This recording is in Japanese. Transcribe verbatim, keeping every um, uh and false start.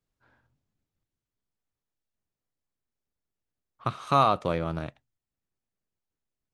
はっはーとは言わない。